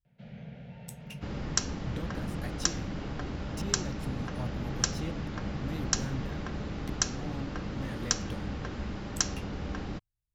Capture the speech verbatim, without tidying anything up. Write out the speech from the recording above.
Dorcas aceng tye lacungo i ot mogo cik me Uganda i kom me aleptop.